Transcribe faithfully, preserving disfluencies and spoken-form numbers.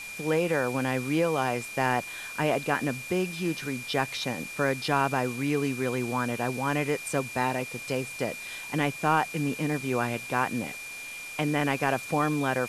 later when I realized that I had gotten a big, huge rejection for a job I really, really wanted. I wanted it so bad I could taste it. And I thought in the interview I had gotten it. And then I got a form letter